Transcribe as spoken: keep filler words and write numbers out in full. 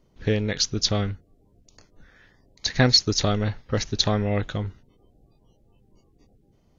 appear next to the time. To cancel the timer, press the timer icon.